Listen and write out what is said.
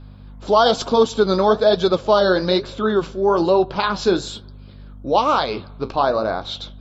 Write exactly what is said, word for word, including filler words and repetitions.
Fly us close to the north edge of the fire and make three or four low passes. Why? The pilot asked.